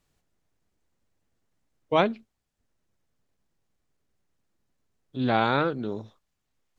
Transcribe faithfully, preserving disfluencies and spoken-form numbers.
¿Cuál? La A, no.